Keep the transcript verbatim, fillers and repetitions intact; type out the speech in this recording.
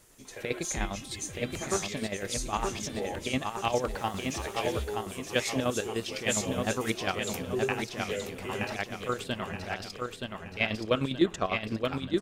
fake accounts, impersonators, impersonators in our comments, in our comments. Just know that this channel will never reach out to you, never reach out to you, contact a person or contact a person or and when we do talk, and when we do